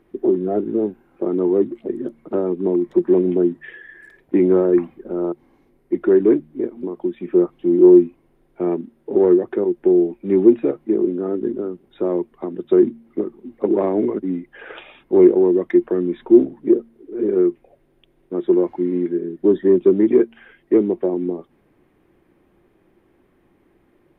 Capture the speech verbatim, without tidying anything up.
oingalno whanawai ai mautuplang mai i ngai i Greyland, ia makusi whakatui oi o ai raka o po New Windsor, ia o ngāne na sa hamatai awaonga i oi o ai raka primary school, ia nga solo aku i le Wesley Intermediate, ia mapama